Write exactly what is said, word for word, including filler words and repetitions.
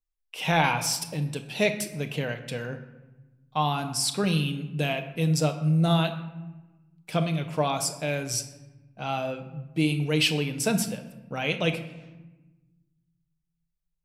cast and depict the character on screen that ends up not coming across as uh, being racially insensitive, right? Like,